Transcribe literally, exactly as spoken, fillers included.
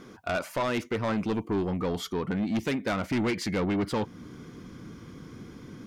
uh, five behind Liverpool on goals scored. And you think, Dan, a few weeks ago we were talking